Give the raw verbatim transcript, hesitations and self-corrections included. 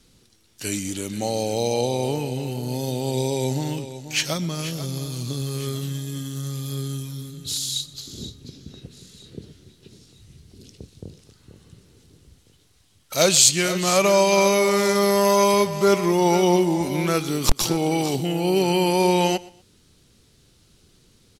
غیر ما کم است. اشک مرا به رونق خود